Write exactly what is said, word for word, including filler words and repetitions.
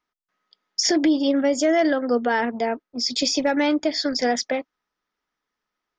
Subì l'invasione longobarda e successivamente assunse l'aspetto